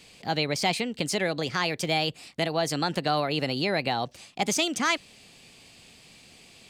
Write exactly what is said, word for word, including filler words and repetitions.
of a recession, considerably higher today than it was a month ago or even a year ago. At the same time,